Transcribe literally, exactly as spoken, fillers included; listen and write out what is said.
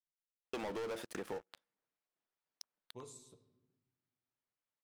الموضوع ده في التليفون. بص